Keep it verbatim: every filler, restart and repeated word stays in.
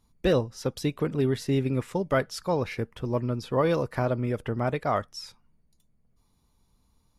Bill subsequently receiving a Fulbright scholarship to London's Royal Academy of Dramatic Arts.